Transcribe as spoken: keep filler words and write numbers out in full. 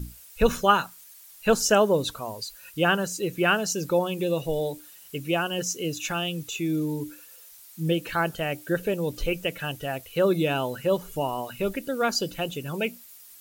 he'll flop. He'll sell those calls. Giannis, if Giannis is going to the hole, if Giannis is trying to make contact, Griffin will take the contact. He'll yell. He'll fall. He'll get the ref's attention. He'll make